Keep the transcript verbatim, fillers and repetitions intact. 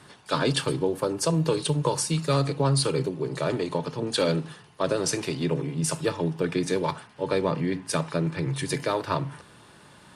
解除部分針對中國施加嘅關稅嚟到緩解美國嘅通脹。拜登嘅星期二六月二十一號對記者話：我計劃與習近平主席交談。